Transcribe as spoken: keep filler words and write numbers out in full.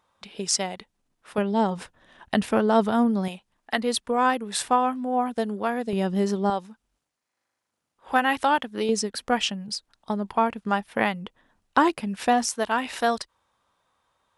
he said, for love, and for love only, and his bride was far more than worthy of his love. When I thought of these expressions on the part of my friend, I confess that I felt